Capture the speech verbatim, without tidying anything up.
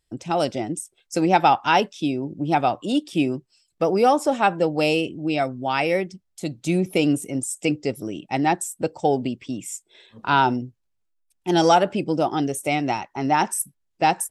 intelligence. So we have our I Q, we have our E Q, but we also have the way we are wired to do things instinctively. And that's the Kolbe piece. Okay. Um, and a lot of people don't understand that. And that's, that's